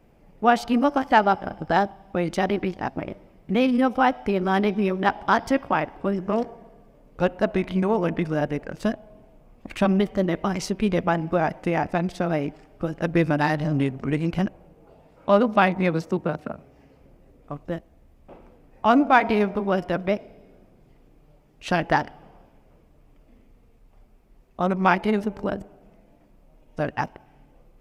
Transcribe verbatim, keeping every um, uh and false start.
Washington estaba total, pues ya de vista, pues. Niño fue de la de una parte cual, pues no. Kata pequeño o de de casa. Chamiste de país que de pan para te avanza ahí, pues a ver nada de brincar. All the five years to pass. Okay. On party of the was the big. Shut that. On the party of the blood. So that.